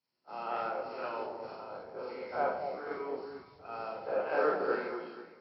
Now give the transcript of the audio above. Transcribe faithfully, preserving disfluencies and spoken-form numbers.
Uh, you know, uh, going back through uh, that effort,